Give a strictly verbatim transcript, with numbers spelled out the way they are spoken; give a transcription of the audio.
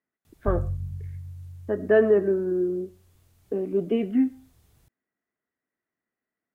Enfin, ça te donne le, le début